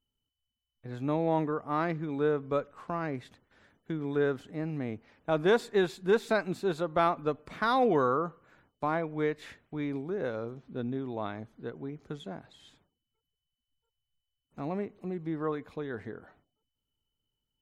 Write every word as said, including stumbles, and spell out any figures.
It is no longer I who live, but Christ who lives in me. Now this is this sentence is about the power by which we live the new life that we possess. Now let me let me be really clear here.